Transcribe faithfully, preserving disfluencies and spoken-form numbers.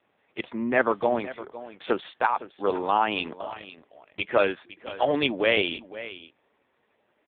It's never going to. So stop relying on it, because the only way